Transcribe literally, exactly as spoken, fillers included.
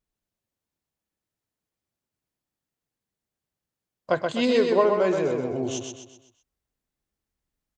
Aqui agora mais é o russo.